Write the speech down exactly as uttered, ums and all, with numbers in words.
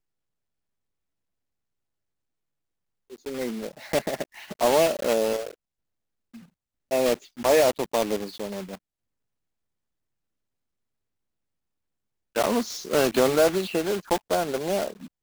Kesinlikle. Ama, eee, evet, bayağı toparladın sonra da. Yalnız, eee, gönderdiğin şeyleri çok beğendim ya.